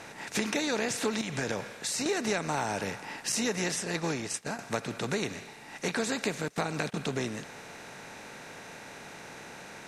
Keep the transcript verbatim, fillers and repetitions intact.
Finché io resto libero sia di amare sia di essere egoista, va tutto bene. E cos'è che fa andare tutto bene?